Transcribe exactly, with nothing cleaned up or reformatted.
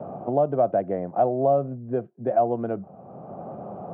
I loved about that game. I loved the the element of